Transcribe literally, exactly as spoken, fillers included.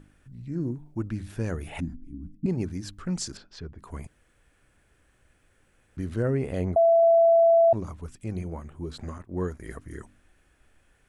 "You would be very happy with any of these princes," said the queen. "Be very angry in love with anyone who is not worthy of you."